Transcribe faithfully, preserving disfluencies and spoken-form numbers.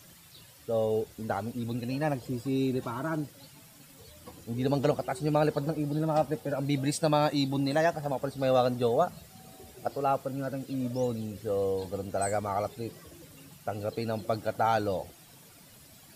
So, yung daming ibon kanina, nagsisiliparan. Hindi naman galong kataas yung mga lipad ng ibon nila mga kapre, pero ang bibris na mga ibon nila yan, kasama pa rin si Mayawagan Jowa. At wala pa rin natin ibon. So, ganoon talaga mga kalapit. Tanggapin ang pagkatalo.